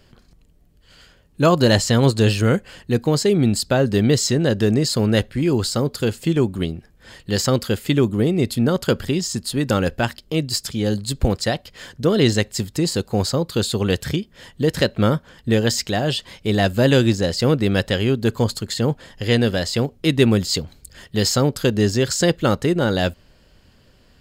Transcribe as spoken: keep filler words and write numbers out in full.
Lors de la séance de juin, le conseil municipal de Messine a donné son appui au centre Philo-Green. Le centre Philo-Green est une entreprise située dans le parc industriel du Pontiac dont les activités se concentrent sur le tri, le traitement, le recyclage et la valorisation des matériaux de construction, rénovation et démolition. Le centre désire s'implanter dans la